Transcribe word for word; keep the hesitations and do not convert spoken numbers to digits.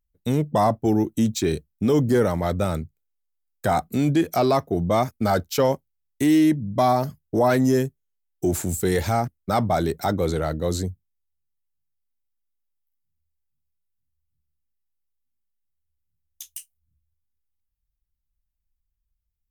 mkpa pụrụ iche n'oge Ramadan ka ndị Alakụba na-achọ ịbawanye ofufe ha n'abalị a gọziri agọzi.